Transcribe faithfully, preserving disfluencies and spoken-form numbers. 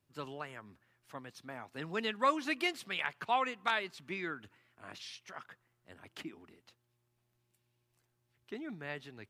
the lamb from its mouth. And when it rose against me, I caught it by its beard, and I struck and I killed it. Can you imagine the